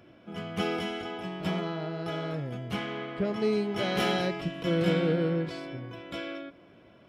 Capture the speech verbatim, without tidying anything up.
I'm coming back to first.